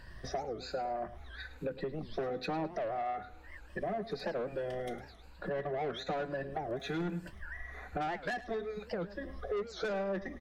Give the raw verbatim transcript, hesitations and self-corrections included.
uh, looking for a job that, uh, you know, just had on the coronavirus time in March, June. Uh, that one, you know, it's, uh, I think